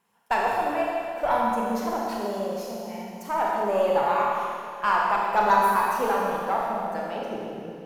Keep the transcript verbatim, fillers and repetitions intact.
แต่ก็คงไม่คือเอาจริงคือชอบแบบทะเลใช่ไหมชอบแบบทะเลแต่ว่าอ่ากำกำลังทรัพย์ที่เรามีก็คงจะไม่ถึง